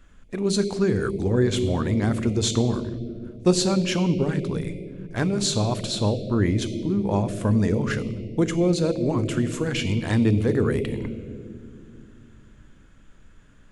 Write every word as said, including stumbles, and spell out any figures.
It was a clear, glorious morning after the storm. The sun shone brightly, and a soft salt breeze blew off from the ocean, which was at once refreshing and invigorating.